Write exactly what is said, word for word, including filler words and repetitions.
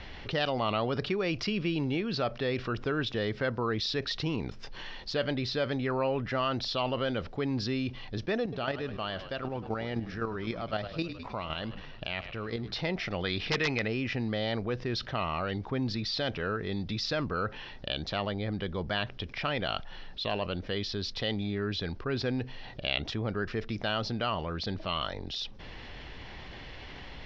Catalano with a Q A T V news update for Thursday, February sixteenth. seventy-seven-year-old John Sullivan of Quincy has been indicted by a federal grand jury of a hate crime after intentionally hitting an Asian man with his car in Quincy Center in December and telling him to go back to China. Sullivan faces ten years in prison and two hundred fifty thousand dollars in fines.